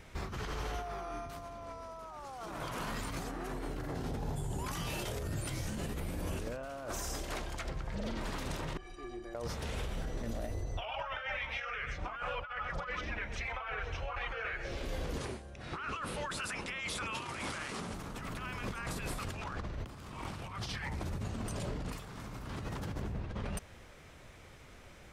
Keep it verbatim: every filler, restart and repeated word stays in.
Yes. Anyway. All remaining units, final evacuation in T-minus twenty minutes. Rattler forces engaged in the loading bay. Two Diamondbacks in support. I'm watching.